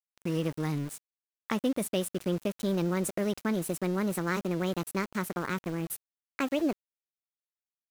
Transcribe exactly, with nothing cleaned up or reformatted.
Creative lens. I think the space between fifteen and one's early twenties is when one is alive in a way that's not possible afterwards. I've written a